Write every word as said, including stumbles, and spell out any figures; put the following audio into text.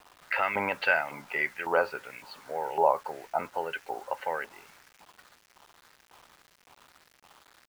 Becoming a town gave the residents more local and political authority.